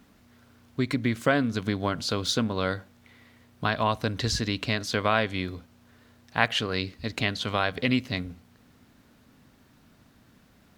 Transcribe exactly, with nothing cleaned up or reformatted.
We could be friends if we weren't so similar. My authenticity can't survive you. Actually, it can't survive anything.